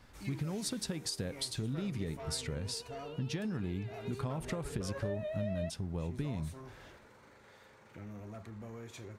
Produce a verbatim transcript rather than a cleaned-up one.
We can also take steps to alleviate the stress and generally look after our physical and mental well-being.